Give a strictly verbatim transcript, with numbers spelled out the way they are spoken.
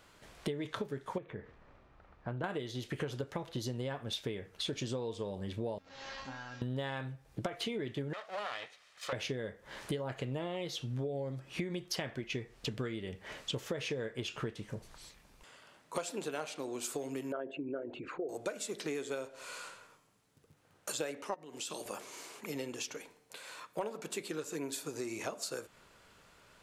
they recover quicker. And that is, is because of the properties in the atmosphere, such as ozone is one. And um, the bacteria do not like fresh air. They like a nice, warm, humid temperature to breathe in. So fresh air is critical. Quest International was formed in nineteen ninety-four, basically as a, as a problem solver in industry. One of the particular things for the health service